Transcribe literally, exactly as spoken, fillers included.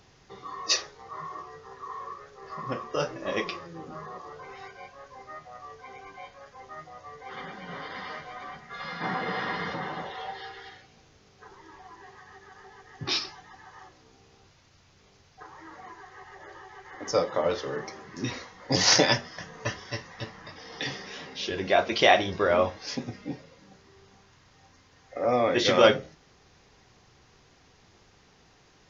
What the heck? That's how cars work. Should've got the caddy, bro. Oh my God. Should be like,